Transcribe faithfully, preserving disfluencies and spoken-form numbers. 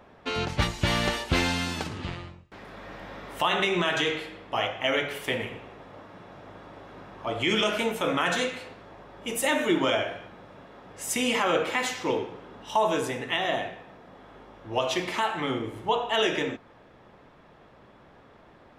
Finding Magic by Eric Finney. Are you looking for magic? It's everywhere. See how a kestrel hovers in air. Watch a cat move, what elegant